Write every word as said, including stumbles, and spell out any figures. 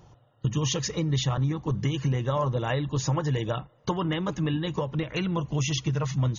तो जो शख्स इन निशानियों को देख लेगा और दलाइल को समझ लेगा तो वो नेमत मिलने को अपने इल्म और कोशिश की तरफ